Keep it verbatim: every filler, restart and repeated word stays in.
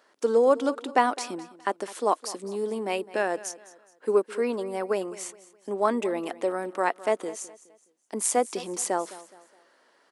The Lord looked about him at the flocks of newly made birds, who were preening their wings and wondering at their own bright feathers, and said to himself,